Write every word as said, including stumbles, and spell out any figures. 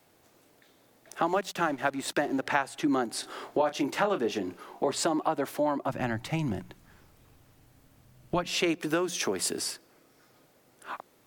How much time have you spent in the past two months watching television or some other form of entertainment? What shaped those choices?